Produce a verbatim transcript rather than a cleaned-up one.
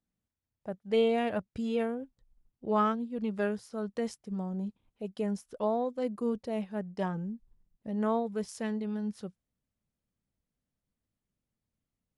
But there appeared one universal testimony against all the good I had done, and all the sentiments of